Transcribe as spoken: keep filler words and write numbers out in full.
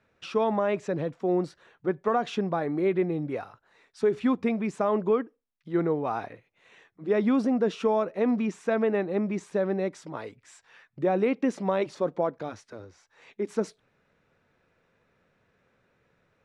Shure mics and headphones with production by Made in India. So if you think we sound good, you know why. We are using the Shure M V seven and M V seven X mics. They are latest mics for podcasters. It's a